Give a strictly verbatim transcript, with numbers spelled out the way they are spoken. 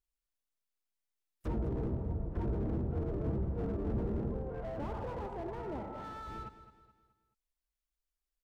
Doctor சொன்னாங்க.